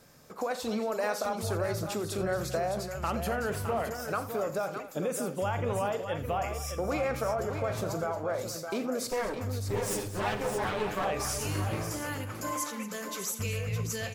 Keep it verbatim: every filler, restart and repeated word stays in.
A question you want to ask the opposite race, but you were too nervous to ask? I'm Turner Starks. And I'm Phil Duckett. And this is Black and White Advice, where we answer all your questions about race, even the scary ones. This is Black and White Advice.